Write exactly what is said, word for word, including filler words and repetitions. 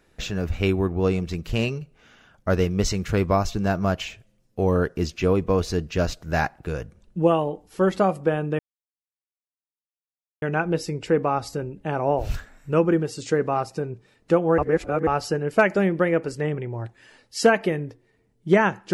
Of Hayward, Williams, and King. Are they missing Trey Boston that much, or is Joey Bosa just that good? Well, first off, Ben, they're not missing Trey Boston at all. Nobody misses Trey Boston. Don't worry about Boston. In fact, don't even bring up his name anymore. Second, yeah,